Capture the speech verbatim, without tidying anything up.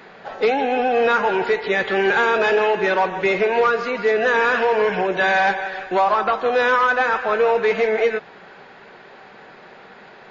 إنهم فتية آمنوا بربهم وزدناهم هدى وربطنا على قلوبهم إذ